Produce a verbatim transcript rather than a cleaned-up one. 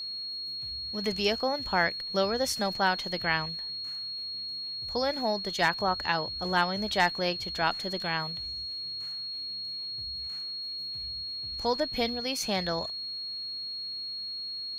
With the vehicle in park, lower the snowplow to the ground. Pull and hold the jack lock out, allowing the jack leg to drop to the ground. Pull the pin release handle